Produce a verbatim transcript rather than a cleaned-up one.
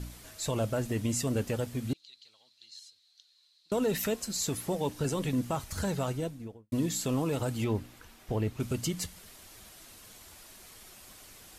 sur la base des missions d'intérêt public qu'elles remplissent. Dans les faits, ce fonds représente une part très variable du revenu selon les radios. Pour les plus petites,